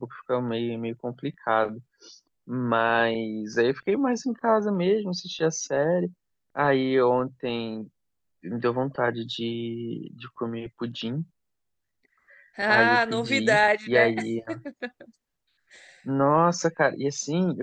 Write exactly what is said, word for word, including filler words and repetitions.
fica meio, meio complicado. Mas aí eu fiquei mais em casa mesmo, assisti a série. Aí ontem me deu vontade de, de comer pudim. Aí eu Ah, pedi, novidade, e né? aí, nossa, cara, e assim,